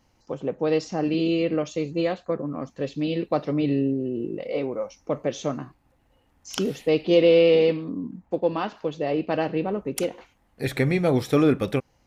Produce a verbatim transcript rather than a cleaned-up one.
pues le puede salir los seis días por unos tres mil, cuatro mil euros por persona. Si usted quiere un poco más, pues de ahí para arriba lo que quiera. Es que a mí me gustó lo del patrón.